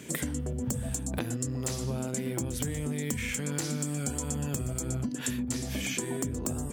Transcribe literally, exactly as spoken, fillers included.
and nobody was really sure if she loved